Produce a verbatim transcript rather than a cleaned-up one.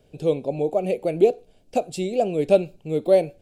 thường có mối quan hệ quen biết, thậm chí là người thân, người quen